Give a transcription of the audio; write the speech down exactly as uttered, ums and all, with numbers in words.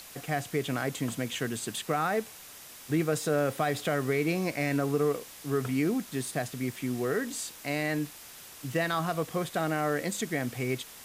podcast page on iTunes, make sure to subscribe. Leave us a five-star rating and a little review. Just has to be a few words. And then I'll have a post on our Instagram page